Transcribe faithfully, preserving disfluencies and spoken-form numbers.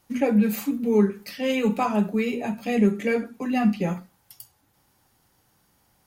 C'est un club de football créé au Paraguay après le Club Olimpia.